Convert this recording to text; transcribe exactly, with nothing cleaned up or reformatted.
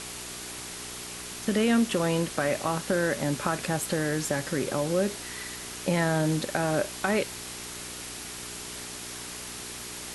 Today I'm joined by author and podcaster Zachary Elwood, and uh, I